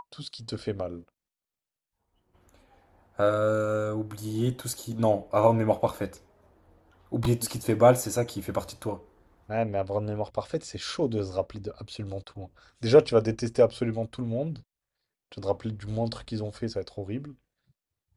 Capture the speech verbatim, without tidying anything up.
Tout ce qui te fait mal. Euh, oublier tout ce qui... Non, avoir une mémoire parfaite. Oublier tout ce qui te fait mal, c'est ça qui fait partie de toi. Ouais, mais avoir une mémoire parfaite, c'est chaud de se rappeler de absolument tout, hein. Déjà, tu vas détester absolument tout le monde. Tu vas te rappeler du moindre truc qu'ils ont fait, ça va être horrible.